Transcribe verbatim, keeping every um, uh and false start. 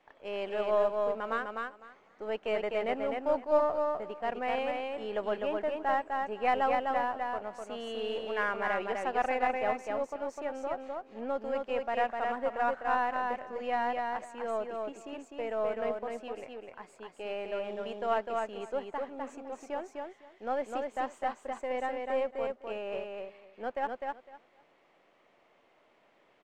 Eh, luego fui mamá, tuve que detenerme un poco, dedicarme a él y lo volví a intentar. Llegué a la U T L A, conocí una maravillosa carrera que aún sigo conociendo. No tuve que parar jamás de trabajar, de estudiar, ha sido difícil, pero no imposible. Así que lo invito a que si tú estás en mi situación, no desistas, seas perseverante porque no te vas